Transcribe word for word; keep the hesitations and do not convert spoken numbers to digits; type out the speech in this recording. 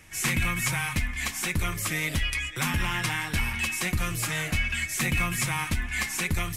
C'est comme ça, c'est comme c'est, la la la la, c'est comme c'est, c'est comme ça, c'est comme